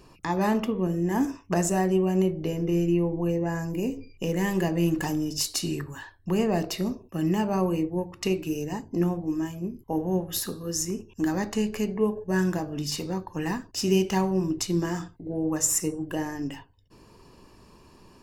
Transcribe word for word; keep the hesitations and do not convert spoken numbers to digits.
Abantu bonna bazaalibwa n'eddembe ery'obwebange era nga benkanya ekitiibwa. Bwe batyo bonna baweebwa okutegeera n'obumanyi oba obusobozi nga bateekeddwa okuba nga buli kye bakola kireetawo omutima gw'obwassebuganda.